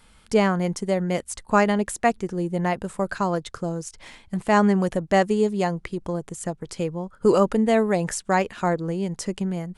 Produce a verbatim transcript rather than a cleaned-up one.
down into their midst quite unexpectedly the night before college closed, and found them with a bevy of young people at the supper table, who opened their ranks right heartily and took him in.